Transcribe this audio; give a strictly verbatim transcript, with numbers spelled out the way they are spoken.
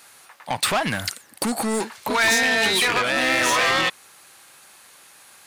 Antoine ? Coucou. Coucou. Ouais, je suis revenu.